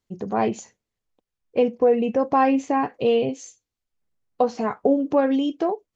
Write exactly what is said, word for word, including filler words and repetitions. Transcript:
pueblito paisa. El pueblito paisa es, o sea, un pueblito